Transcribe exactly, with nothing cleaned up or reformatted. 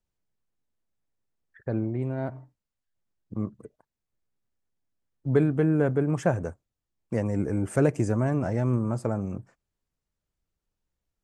خلينا م- بال بال بالمشاهدة. يعني ال- الفلكي زمان أيام مثلا